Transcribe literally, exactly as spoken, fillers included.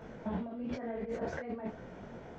Mummy ಚಾನಲ್ಗೆ subscribe ಮಾಡಿ.